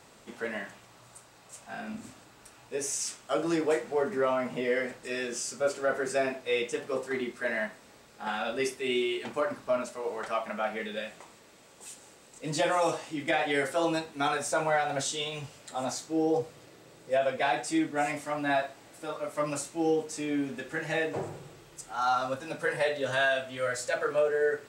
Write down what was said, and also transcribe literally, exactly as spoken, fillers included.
printer. Um, this ugly whiteboard drawing here is supposed to represent a typical three D printer, uh, at least the important components for what we're talking about here today. In general, you've got your filament mounted somewhere on the machine on a spool. You have a guide tube running from that from the spool to the print head. Uh, within the print head, you'll have your stepper motor